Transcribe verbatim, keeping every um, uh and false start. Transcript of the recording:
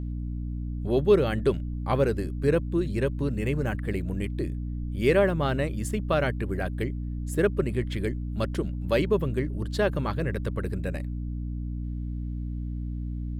ஒவ்வொரு ஆண்டும் அவரது பிறப்பு, இறப்பு நினைவு நாட்களை முன்னிட்டு ஏராளமான இசைப் பாராட்டு விழாக்கள், சிறப்பு நிகழ்ச்சிகள் மற்றும் வைபவங்கள் உற்சாகமாக நடத்தப்படுகின்றன.